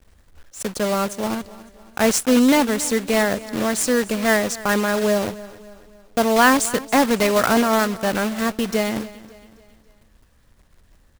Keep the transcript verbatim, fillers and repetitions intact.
said Sir Launcelot. I slew never Sir Gareth nor Sir Gaheris by my will, but alas that ever they were unarmed that unhappy day.